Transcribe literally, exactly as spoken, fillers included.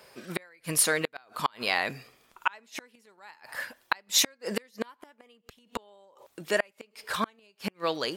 very concerned about Kanye. I'm sure he's a wreck. I'm sure that there's not that many people that I think Kanye can relate